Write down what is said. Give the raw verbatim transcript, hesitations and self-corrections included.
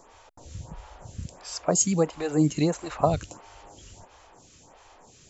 Спасибо тебе за интересный факт.